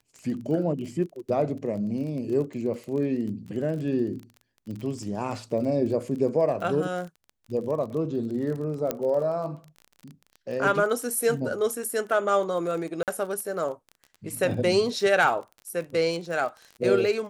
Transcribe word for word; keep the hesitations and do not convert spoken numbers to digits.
Ficou uma dificuldade para mim, eu que já fui grande entusiasta, né? Já fui devorador, Aham. devorador de livros, agora é Ah, mas não se sinta, difícil. não se sinta mal, não, meu amigo. Não é só você, não. Isso é bem geral. Isso é bem geral. Eu leio